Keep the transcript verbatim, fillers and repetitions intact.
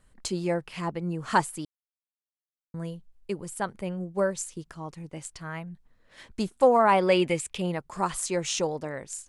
To your cabin, you hussy. It was something worse he called her this time. Before I lay this cane across your shoulders.